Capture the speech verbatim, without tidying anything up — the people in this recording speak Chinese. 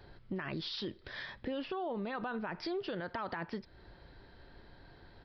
哪一世。比如说我没有办法精准的到达自己